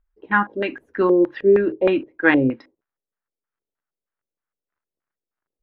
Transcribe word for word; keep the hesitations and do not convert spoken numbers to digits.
Catholic school through eighth grade.